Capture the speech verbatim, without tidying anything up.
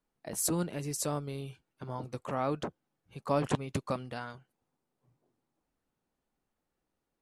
As soon as he saw me among the crowd, he called to me to come down.